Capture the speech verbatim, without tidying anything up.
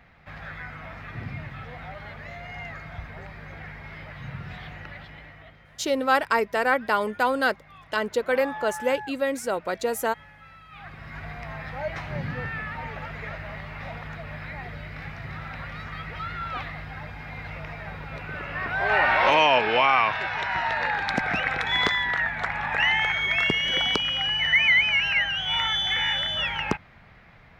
शेनवार आयतारा डाउनटाउनांत तांचेकडेन कसलेय इवँट्स जावपाचे आसा? Oh, wow.